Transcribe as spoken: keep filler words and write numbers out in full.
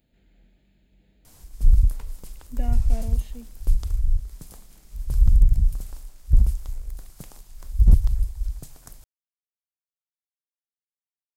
Да, хороший.